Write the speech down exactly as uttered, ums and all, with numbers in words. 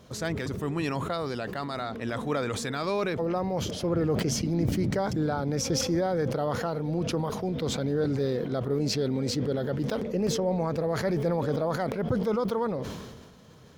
Saben que se fue muy enojado de la Cámara en la jura de los senadores. Hablamos sobre lo que significa la necesidad de trabajar mucho más juntos a nivel de la provincia y del municipio de la capital. En eso vamos a trabajar y tenemos que trabajar. Respecto al otro, bueno...